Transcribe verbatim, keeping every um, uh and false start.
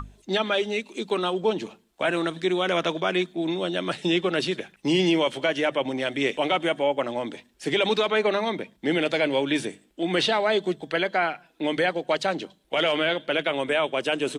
nyama yenye iko na ugonjwa? Kwani unafikiri wale watakubali kununua nyama yenye iko na shida? Nyinyi wafugaji hapa mniambie, wangapi hapa wako na ng'ombe? Si kila mtu hapa iko na ng'ombe? Mimi nataka niwaulize, umeshawahi kupeleka ng'ombe yako kwa chanjo? Wale wamepeleka ng'ombe yao kwa chanjo